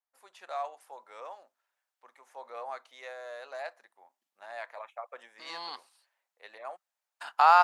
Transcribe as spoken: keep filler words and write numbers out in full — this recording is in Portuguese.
Fui tirar o fogão, porque o fogão aqui é elétrico, né? Aquela chapa de vidro. Hum. Ele é um... Ah,